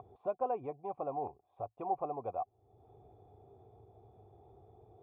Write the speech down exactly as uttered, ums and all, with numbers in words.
సకల యజ్ఞఫలము సత్యము ఫలము గదా.